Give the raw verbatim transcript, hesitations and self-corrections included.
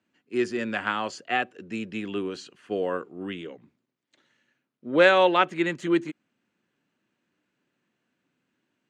is in the house at the D. Lewis for real. Well, a lot to get into with you.